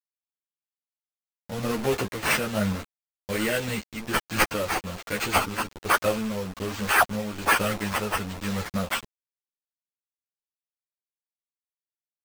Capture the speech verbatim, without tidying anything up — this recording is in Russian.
Он работал профессионально, лояльно и беспристрастно в качестве высокопоставленного должностного лица Организации Объединенных Наций.